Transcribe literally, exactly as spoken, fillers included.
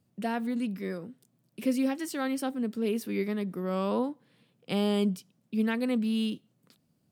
that really grew. Because you have to surround yourself in a place where you're going to grow and you're not going to be